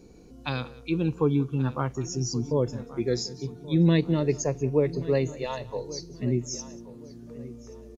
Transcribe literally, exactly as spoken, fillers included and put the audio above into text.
Uh, even for you cleanup artists, it's important because it, you might not exactly where to place the eyeballs, and it's